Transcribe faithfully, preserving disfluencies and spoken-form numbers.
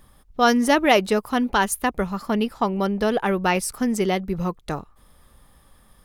পঞ্জাৱ ৰাজ্যখন পাঁচটা প্ৰশাসনিক সংমণ্ডল আৰু বাইছখন জিলাত বিভক্ত।